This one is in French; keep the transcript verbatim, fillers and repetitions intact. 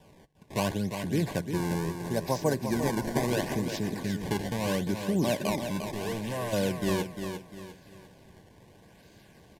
Par un incubé, ça peut... C'est la première fois là qu'il devient le premier, c'est une pression de fou, une pression de...